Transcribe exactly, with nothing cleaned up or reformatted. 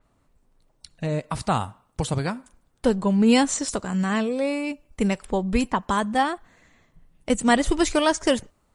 Ε, αυτά. Πώς τα πήγα? Το εγκομίασες στο κανάλι, την εκπομπή, τα πάντα. Έτσι, μ' αρέσει που είπες κιόλας, ξέρεις,